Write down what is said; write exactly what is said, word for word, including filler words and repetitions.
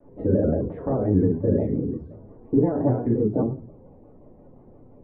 to uh, try new things. You know, after some